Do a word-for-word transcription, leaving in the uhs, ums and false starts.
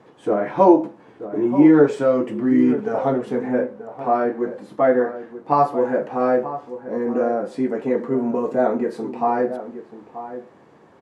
So I hope in a year or so to breed the one hundred percent het pied with the spider, possible het pied, and uh, see if I can't prove them both out and get some pieds.